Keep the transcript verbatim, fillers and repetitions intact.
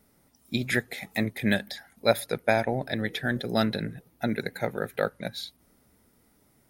Edric and Canute left the battle and returned to London under the cover of darkness.